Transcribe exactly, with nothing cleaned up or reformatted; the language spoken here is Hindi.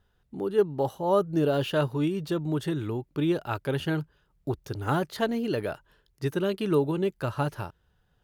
मुझे बहुत निराशा हुई जब मुझे लोकप्रिय आकर्षण उतना अच्छा नहीं लगा जितना कि लोगों ने कहा था।